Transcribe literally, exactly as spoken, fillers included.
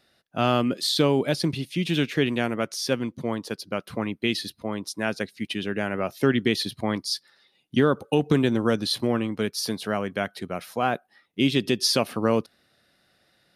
Um, so S and P futures are trading down about seven points. That's about twenty basis points. NASDAQ futures are down about thirty basis points. Europe opened in the red this morning, but it's since rallied back to about flat. Asia did suffer relative.